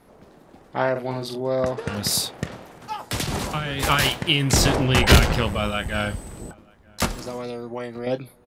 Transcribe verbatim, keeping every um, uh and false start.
I have one as well. Nice. I I instantly got killed by that guy. Is that why they're wearing red?